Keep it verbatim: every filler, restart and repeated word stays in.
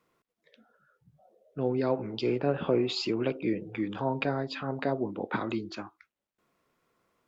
老友唔記得去小瀝源元康街參加緩步跑練習